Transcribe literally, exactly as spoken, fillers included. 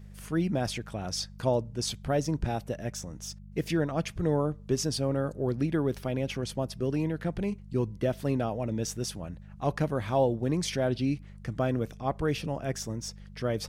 free masterclass called The Surprising Path to Excellence. If you're an entrepreneur, business owner, or leader with financial responsibility in your company, you'll definitely not want to miss this one. I'll cover how a winning strategy combined with operational excellence drives